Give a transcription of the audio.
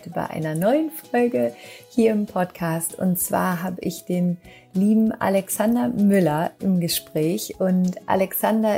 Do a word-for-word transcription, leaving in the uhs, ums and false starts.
bei einer neuen Folge hier im Podcast. Und zwar habe ich den lieben Alexander Müller im Gespräch. Und Alexander